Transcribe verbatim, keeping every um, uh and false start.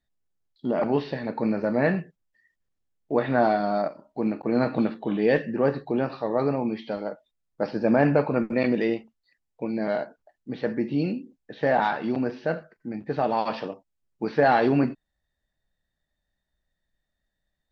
لا بص، احنا كنا زمان، واحنا كنا كلنا كنا في كليات. دلوقتي كلنا اتخرجنا وبنشتغل. بس زمان بقى كنا بنعمل ايه؟ كنا مثبتين ساعة يوم السبت من تسعة ل عشرة، وساعة يوم